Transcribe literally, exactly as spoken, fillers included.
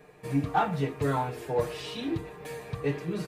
The object pronouns for she, it was